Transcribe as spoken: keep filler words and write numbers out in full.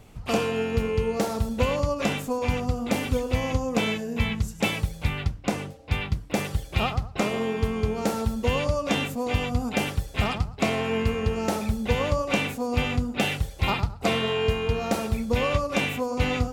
Oh, I'm bowling for Dolores. Uh-oh, I'm bowling for. Uh-oh, I'm bowling for. Uh-oh, I'm bowling for.